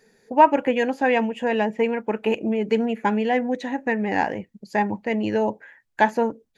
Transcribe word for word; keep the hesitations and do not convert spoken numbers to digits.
Upa, porque yo no sabía mucho del Alzheimer, porque mi- de mi familia hay muchas enfermedades. O sea, hemos tenido casos